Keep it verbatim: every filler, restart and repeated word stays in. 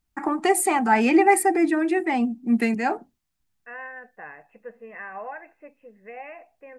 acontecendo. Aí ele vai saber de onde vem, entendeu? Ah, tá. Tipo assim, a hora que você estiver